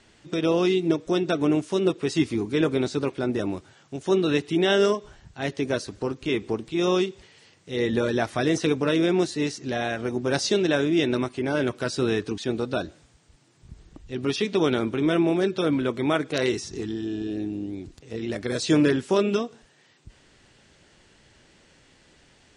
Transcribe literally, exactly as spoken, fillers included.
Pero hoy no cuenta con un fondo específico, que es lo que nosotros planteamos. Un fondo destinado a este caso. ¿Por qué? Porque hoy eh, lo, la falencia que por ahí vemos es la recuperación de la vivienda, más que nada en los casos de destrucción total. El proyecto, bueno, en primer momento lo que marca es el, el, la creación del fondo.